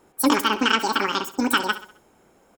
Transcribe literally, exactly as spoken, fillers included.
Siempre mostraron una gran fiereza como guerreros y mucha habilidad.